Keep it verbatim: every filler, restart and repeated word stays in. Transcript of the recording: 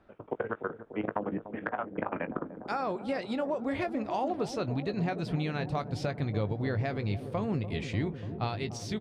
Oh, yeah, you know what? We're having, all of a sudden, we didn't have this when you and I talked a second ago, but we are having a phone issue. Uh, it's super